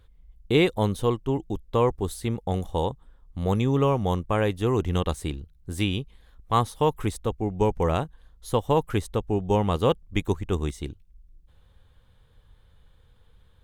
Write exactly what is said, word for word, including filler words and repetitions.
এই অঞ্চলটোৰ উত্তৰ-পশ্চিম অংশ মনিউলৰ মনপা ৰাজ্যৰ অধীনত আছিল, যি পাঁচশ খ্ৰীষ্টপূৰ্বৰ পৰা ছশ খ্ৰীষ্টপূৰ্বৰ মাজত বিকশিত হৈছিল।